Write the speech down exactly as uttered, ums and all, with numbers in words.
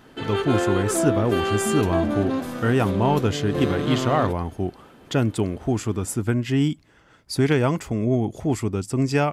的户数为四百五十四万户，而养猫的是一百一十二万户，占总户数的四分之一。随着养宠物户数的增加，